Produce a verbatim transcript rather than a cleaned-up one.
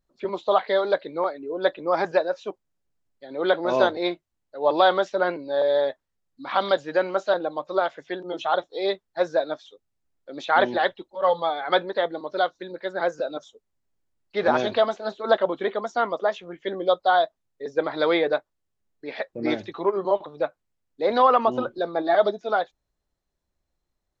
في مصطلح كده يقول لك ان هو يقول لك ان هو هزق نفسه. يعني يقول لك مثلا اه ايه، والله مثلا آه، محمد زيدان مثلا لما طلع في فيلم مش عارف ايه هزق نفسه، مش عارف امم لعيبه الكوره وما عماد متعب لما طلع في فيلم كذا هزق نفسه كده. عشان تمام كده مثلا الناس تقول لك ابو تريكه مثلا ما طلعش في الفيلم اللي هو بتاع الزمهلاويه ده، بيح... تمام بيفتكروا له الموقف ده، لان هو لما طلع امم لما اللعيبه دي طلعت